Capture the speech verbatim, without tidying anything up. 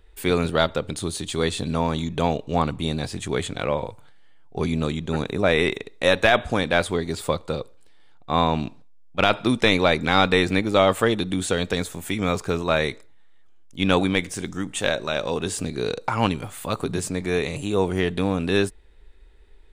feelings wrapped up into a situation knowing you don't want to be in that situation at all, or you know you're doing like it, at that point that's where it gets fucked up. Um, but I do think like nowadays niggas are afraid to do certain things for females because like, you know, we make it to the group chat like, oh, this nigga, I don't even fuck with this nigga and he over here doing this.